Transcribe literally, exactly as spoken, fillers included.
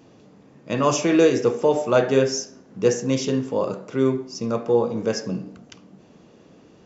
and Australia is the fourth largest destination for accrue Singapore investment